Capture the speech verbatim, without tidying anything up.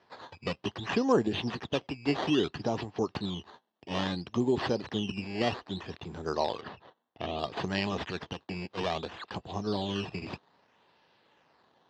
But the consumer edition is expected this year, two thousand fourteen, and Google said it's going to be less than fifteen hundred dollars. Uh, some analysts are expecting around a couple hundred dollars, maybe